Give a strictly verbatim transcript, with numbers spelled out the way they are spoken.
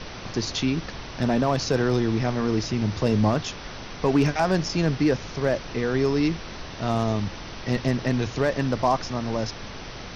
This cheek, and I know I said earlier we haven't really seen him play much, but we haven't seen him be a threat aerially, um, and, and, and the threat in the box nonetheless.